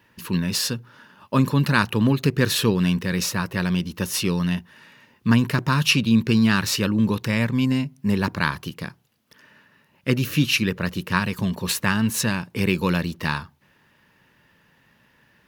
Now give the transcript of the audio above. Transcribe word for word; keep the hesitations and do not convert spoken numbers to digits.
mindfulness ho incontrato molte persone interessate alla meditazione, ma incapaci di impegnarsi a lungo termine nella pratica. È difficile praticare con costanza e regolarità.